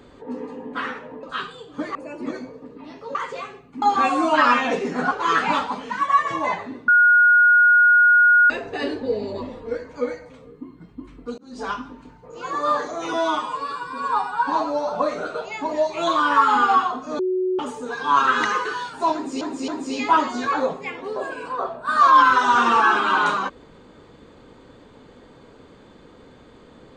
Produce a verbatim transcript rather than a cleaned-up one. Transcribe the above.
上去，拿钱，很弱哎！来来来，喷火，哎哎，都是啥？碰我，喂，碰我啊！死啊！终极极极暴击恶啊！